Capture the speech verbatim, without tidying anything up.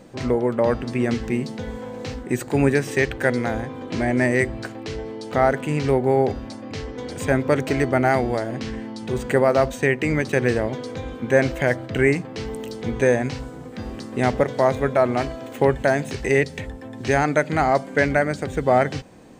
लोगो dot B M P, इसको मुझे set करना है। मैंने एक कार की ही लोगो सैंपल के लिए बनाया हुआ है। तो उसके बाद आप सेटिंग में चले जाओ, देन फैक्ट्री, देन यहाँ पर पासवर्ड डालना फोर टाइम्स एट। ध्यान रखना आप पेन ड्राइव में सबसे बाहर